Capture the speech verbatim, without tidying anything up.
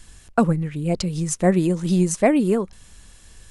Oh, Henrietta, he is very ill, he is very ill.